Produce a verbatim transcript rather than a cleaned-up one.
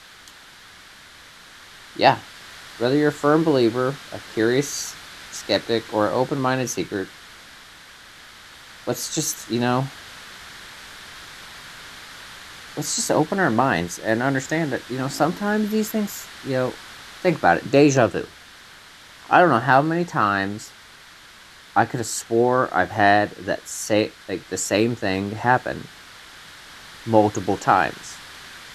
Yeah, whether you're a firm believer, a curious skeptic, or an open-minded seeker, let's just, you know, let's just open our minds and understand that, you know, sometimes these things, you know, think about it, deja vu. I don't know how many times I could have swore I've had that say like the same thing happen multiple times.